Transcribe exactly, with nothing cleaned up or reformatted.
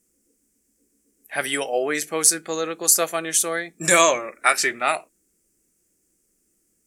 Have you always posted political stuff on your story? No, actually not.